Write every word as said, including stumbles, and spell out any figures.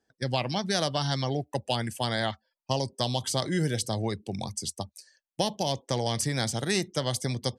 ja varmaan vielä vähemmän lukkopainifaneja haluttaa maksaa yhdestä huippumatsista. Vapaaottelua on sinänsä riittävästi, mutta